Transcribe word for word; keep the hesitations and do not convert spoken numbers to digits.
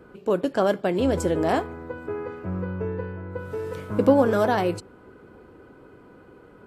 போட்டு கவர் பண்ணி வச்சிருங்க. இப்போ ஒன் ஹவர் ஆயிடுச்சு.